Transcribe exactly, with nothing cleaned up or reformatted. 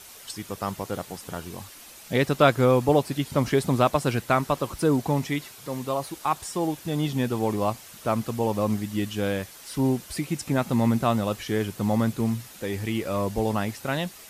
si to Tampa teda postražila. Je to tak, bolo cítiť v tom šiestom zápase, že Tampa to chce ukončiť, tomu Dallasu absolútne nič nedovolila. Tam to bolo veľmi vidieť, že sú psychicky na to momentálne lepšie, že to momentum tej hry bolo na ich strane.